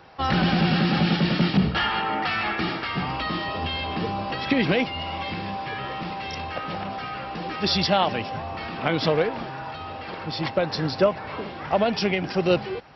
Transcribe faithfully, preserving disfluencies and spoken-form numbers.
Excuse me. This is Harvey. I'm sorry? This is Benton's dog. I'm entering him for the